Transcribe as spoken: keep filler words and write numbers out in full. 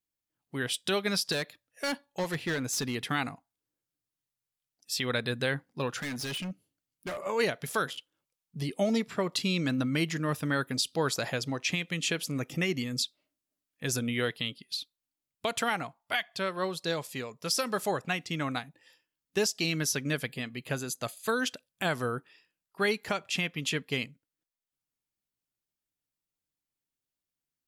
We are still going to stick eh, over here in the city of Toronto. See what I did there? Little transition. Oh, yeah, but first, the only pro team in the major North American sports that has more championships than the Canadians is the New York Yankees. But Toronto, back to Rosedale Field, December fourth, nineteen oh nine. This game is significant because it's the first ever Grey Cup championship game.